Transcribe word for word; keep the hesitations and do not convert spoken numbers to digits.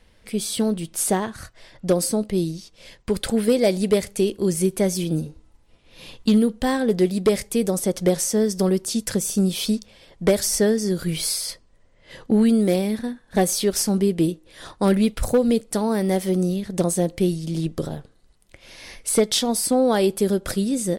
Persécution du tsar dans son pays pour trouver la liberté aux États-Unis. Il nous parle de liberté dans cette berceuse dont le titre signifie « berceuse russe », où une mère rassure son bébé en lui promettant un avenir dans un pays libre. Cette chanson a été reprise